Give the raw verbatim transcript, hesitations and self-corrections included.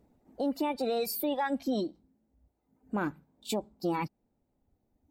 因听一个水港去，嘛足惊。